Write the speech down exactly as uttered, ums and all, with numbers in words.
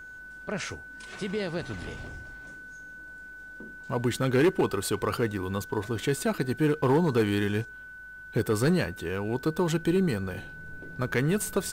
Прошу, тебе в эту дверь. Обычно Гарри Поттер все проходил у нас в прошлых частях, а теперь Рону доверили это занятие. Вот это уже перемены. Наконец-то все.